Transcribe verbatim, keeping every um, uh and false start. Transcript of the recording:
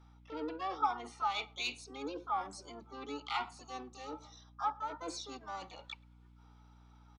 Criminal homicide takes many forms, including accidental or purposeful murder.